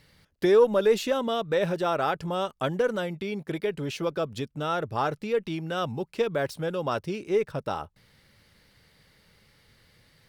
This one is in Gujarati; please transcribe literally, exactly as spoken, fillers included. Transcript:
તેઓ મલેશિયામાં બે હજાર આઠમાં અંડર નાઇન્ટીન ક્રિકેટ વિશ્વ કપ જીતનાર ભારતીય ટીમના મુખ્ય બેટ્સમેનોમાંથી એક હતા.